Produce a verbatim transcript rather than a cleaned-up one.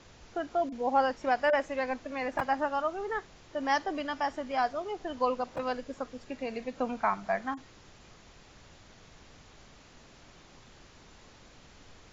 फिर तो बहुत अच्छी बात है। वैसे भी अगर तुम मेरे साथ ऐसा करोगे भी ना तो मैं तो बिना पैसे दिए आ जाऊंगी, फिर गोलगप्पे वाले की सब कुछ की ठेली पे तुम काम करना।